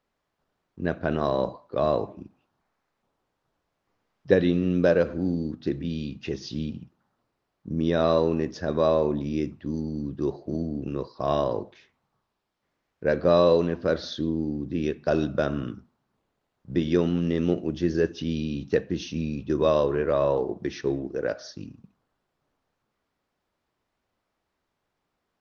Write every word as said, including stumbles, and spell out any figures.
نه پناهگاهی. در این برهوت بی کسی، میان توالی دود و خون و خاک، رگان فرسوده قلبم به یمن معجزتی تپشی دوباره را به شوق رقصی.